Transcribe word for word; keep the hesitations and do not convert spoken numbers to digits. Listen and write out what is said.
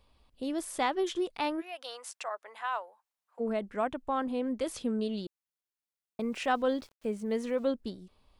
He was savagely angry against Torpenhow, who had brought upon him this humiliation, and troubled his miserable peace.